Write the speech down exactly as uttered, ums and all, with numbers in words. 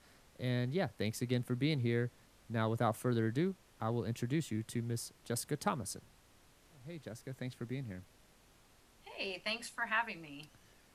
And yeah, thanks again for being here. Now, without further ado, I will introduce you to Miss Jessica Thomason. Hey, Jessica, thanks for being here. Hey, thanks for having me.